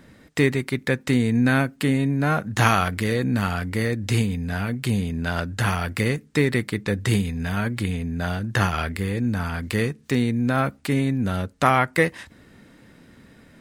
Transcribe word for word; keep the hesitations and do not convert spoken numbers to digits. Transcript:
Tirikitatina kina dhage nage dhina gina dhage tirikitadhina gina dhage nage tina kina take